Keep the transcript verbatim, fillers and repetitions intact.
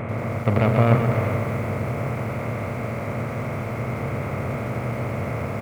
beberapa